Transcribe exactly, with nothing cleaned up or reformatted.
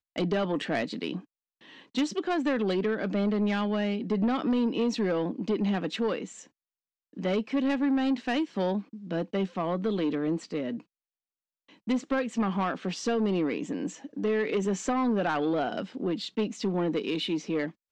a double tragedy. Just because their leader abandoned Yahweh did not mean Israel didn't have a choice. They could have remained faithful, but they followed the leader instead. This breaks my heart for so many reasons. There is a song that I love, which speaks to one of the issues here.